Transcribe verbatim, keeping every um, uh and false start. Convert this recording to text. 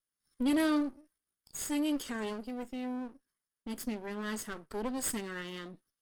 You know, singing karaoke with you makes me realize how good of a singer I am.